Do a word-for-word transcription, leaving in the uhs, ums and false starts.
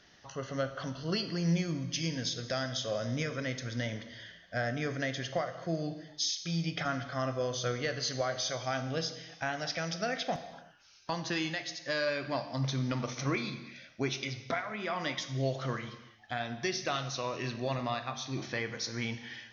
were from a completely new genus of dinosaur, and Neovenator was named. Uh, Neovenator is quite a cool, speedy kind of carnivore, so yeah, this is why it's so high on the list. And let's go on to the next one. On to the next, uh, well, on to number three, which is Baryonyx walkeri. And this dinosaur is one of my absolute favourites. I mean,